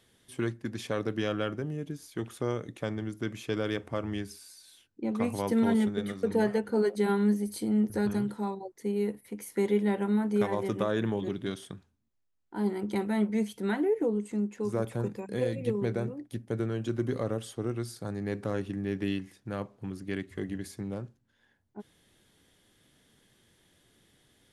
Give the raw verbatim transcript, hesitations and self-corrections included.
Sürekli dışarıda bir yerlerde mi yeriz yoksa kendimizde bir şeyler yapar mıyız? Ya büyük Kahvaltı ihtimalle olsun en butik azından. otelde kalacağımız için Hı zaten hı. kahvaltıyı fix verirler ama Kahvaltı diğerlerini dahil mi olur bilmiyorum. diyorsun? Aynen, yani ben büyük ihtimalle öyle olur çünkü çoğu butik Zaten otelde e, öyle gitmeden oluyor. gitmeden önce de bir arar sorarız. Hani ne dahil ne değil, ne yapmamız gerekiyor gibisinden.